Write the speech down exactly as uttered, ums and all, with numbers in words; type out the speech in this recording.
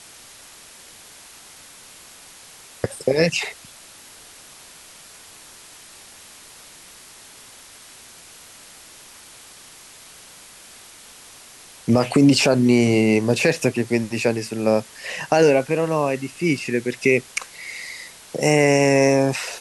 Okay. Ma quindici anni, ma certo che quindici anni sulla... Allora, però no, è difficile perché... eh,